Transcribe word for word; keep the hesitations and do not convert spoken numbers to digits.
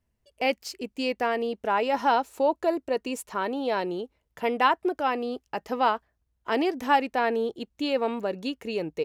H इत्येतानि प्रायः focal प्रतिस्थानीयानि, खण्डात्मकानि, अथवा अनिर्धारितानि इत्येवं वर्गीक्रियन्ते।